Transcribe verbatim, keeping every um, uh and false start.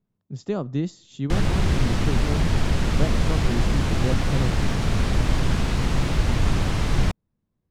Instead of this, she went on to the statement back from the receipt the death penalty.